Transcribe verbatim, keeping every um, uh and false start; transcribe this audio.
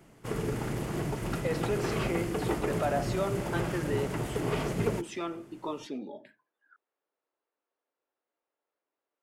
Esto exige su preparación antes de su distribución y consumo.